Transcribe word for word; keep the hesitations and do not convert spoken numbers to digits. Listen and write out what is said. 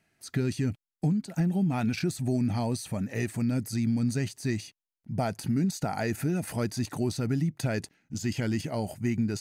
Kirche und ein romanisches Wohnhaus von elfhundertsiebenundsechzig. Bad Münstereifel erfreut sich großer Beliebtheit, sicherlich auch wegen des